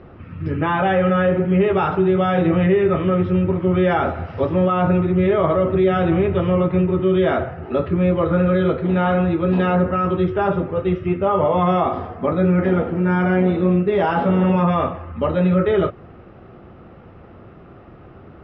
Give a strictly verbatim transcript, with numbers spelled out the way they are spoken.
नारायणाय विद्महे वासुदेवाय धीमहि तन्नो विष्णुः प्रचोदयात् पद्मवासने विद्महे हरप्रियाय धीमहि तन्नो लक्ष्मीः प्रचोदयात् लक्ष्मी वर्धन घटे लक्ष्मीनारायण जीवन्यास प्राणप्रतिष्ठा सुप्रतिष्ठित भवः वर्धन घटे लक्ष्मीनारायण इदं ते आसनं नमः वर्धन घटे